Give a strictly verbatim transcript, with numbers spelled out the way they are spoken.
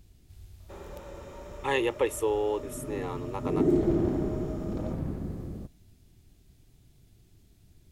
はい、やっぱりそうですね。あの、なかなか